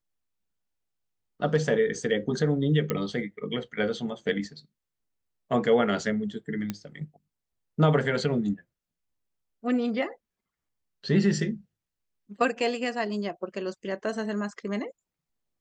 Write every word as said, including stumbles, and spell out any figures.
A pesar, sería cool ser un ninja, pero no sé, creo que los piratas son más felices. Aunque bueno, hacen muchos crímenes también. No, prefiero ser un ninja. ¿Un ninja? Sí, sí, sí. ¿Por qué eliges al ninja? ¿Porque los piratas hacen más crímenes?